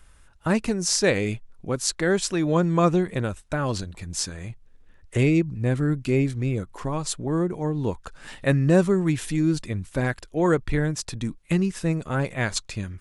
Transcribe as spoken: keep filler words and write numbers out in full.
I can say what scarcely one mother in a thousand can say. Abe never gave me a cross word or look, and never refused in fact or appearance to do anything I asked him.